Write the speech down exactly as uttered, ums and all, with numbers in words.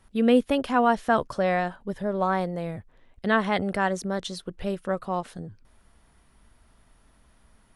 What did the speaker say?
You may think how I felt, Clara, with her lying there, and I hadn't got as much as would pay for a coffin.